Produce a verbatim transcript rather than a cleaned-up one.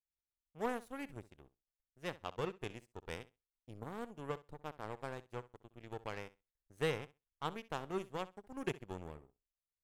মই আচৰিত হৈছিলোঁ যে হাবল টেলিস্কোপে ইমান দূৰত থকা তাৰকাৰাজ্যৰ ফটো তুলিব পাৰে যে আমি তালৈ যোৱাৰ সপোনো দেখিব নোৱাৰোঁ।